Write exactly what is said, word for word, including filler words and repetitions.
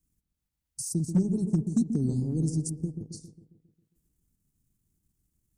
Since nobody can keep the law, what is its purpose?